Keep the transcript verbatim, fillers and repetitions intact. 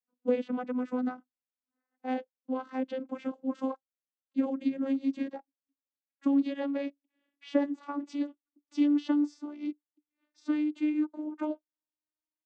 为什么这么说呢？哎，我还真不是胡说，有理论依据的。中医认为，肾藏精，精生髓，髓居于骨中，